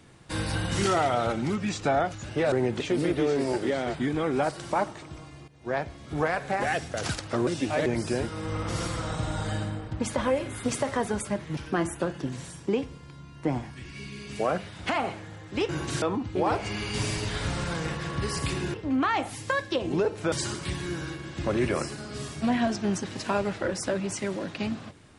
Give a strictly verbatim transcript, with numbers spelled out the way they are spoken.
You are a movie star. Yeah, you should be doing, yeah. You know Rat Pack? Rat, Rat Pack? Rat Pack. A really big day. Mister Harris, Mister Kazo said my stockings. Leave there. What? Hey, leave them. What? My stocking. Lip them. What are you doing? My husband's a photographer, so he's here working.